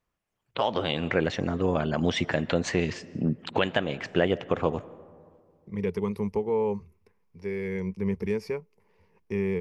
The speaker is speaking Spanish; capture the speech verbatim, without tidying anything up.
Todo en relacionado a la música. Entonces, mm, cuéntame, expláyate, por favor. Mira, te cuento un poco de, de mi experiencia. Eh,